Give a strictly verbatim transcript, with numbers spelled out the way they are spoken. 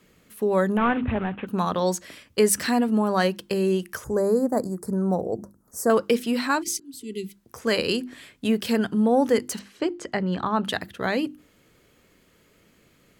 for non-parametric models is kind of more like a clay that you can mold. So if you have some sort of clay, you can mold it to fit any object, right?